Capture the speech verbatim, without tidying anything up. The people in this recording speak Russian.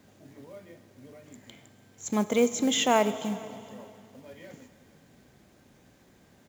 смотреть смешарики